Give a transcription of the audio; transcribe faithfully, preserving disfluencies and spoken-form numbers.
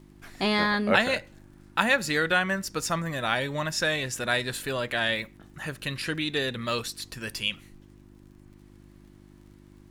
And okay. I I have zero diamonds, but something that I want to say is that I just feel like I have contributed most to the team.